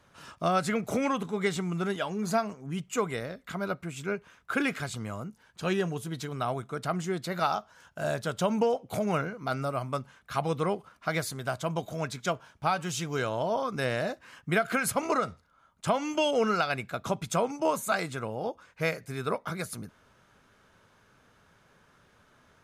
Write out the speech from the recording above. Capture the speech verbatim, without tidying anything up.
어, 지금 콩으로 듣고 계신 분들은 영상 위쪽에 카메라 표시를 클릭하시면 저희의 모습이 지금 나오고 있고요. 잠시 후에 제가 에, 저 전보 콩을 만나러 한번 가보도록 하겠습니다. 전보 콩을 직접 봐주시고요. 네, 미라클 선물은 전보 오늘 나가니까 커피 전보 사이즈로 해드리도록 하겠습니다.